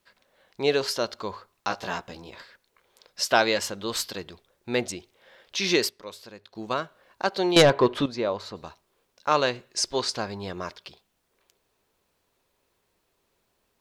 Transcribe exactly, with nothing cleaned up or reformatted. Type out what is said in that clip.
nedostatkoch a trápeniach. Stavia sa do stredu, medzi, čiže sprostredkúva, a to nie ako cudzia osoba, ale z postavenia matky.